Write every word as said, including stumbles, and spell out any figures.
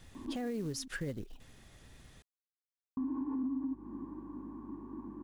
Carrie was pretty.